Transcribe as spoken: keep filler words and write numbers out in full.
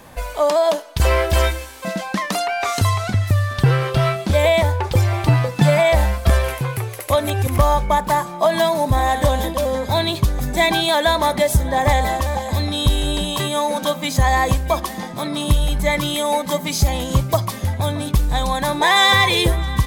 Oh, yeah, yeah. Oni kimbo pata, olohun Maradona. Oni teni olomoge Cinderella. Oni ohun tó fi ṣaya ipo. Oni teni ohun tó fi ṣẹ̀yìn ipo. Oni I wanna marry you.